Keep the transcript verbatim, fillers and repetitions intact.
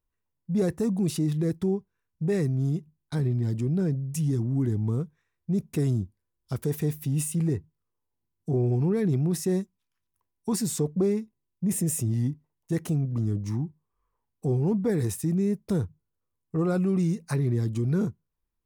Bí atẹ́gùn ṣe lẹ tó, bẹ́ẹ̀ ni arìnrìn-àjò náà di ẹ̀wù rẹ̀ mọ́. Níkẹyìn, afẹ́fẹ́ fi í sílẹ̀. Òòrùn rẹ́rìn-ín músẹ́, ó sì sọ pé, nísinsìnyí jẹ́ kí n gbìyànjú. Òòrùn bẹ̀rẹ̀ sí ní tàn rọ́lá lórí arìnrìn-àjò náà.